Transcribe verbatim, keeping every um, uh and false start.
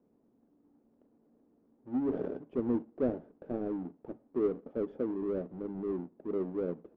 Wych Jamaica, cau, papur, croeshoelio, mynydd, gwrywed.